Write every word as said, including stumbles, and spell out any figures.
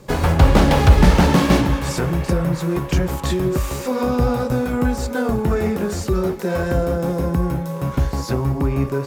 Sometimes we drift too far, there is no way to slow down. So we the